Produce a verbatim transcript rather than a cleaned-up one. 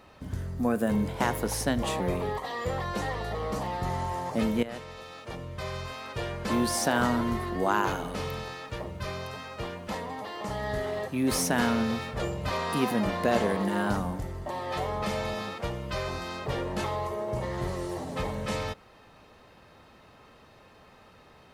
more than half a century, and yet you sound wow. You sound even better now.